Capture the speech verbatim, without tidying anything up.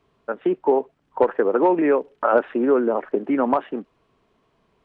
Francisco, Jorge Bergoglio, ha sido el argentino más importante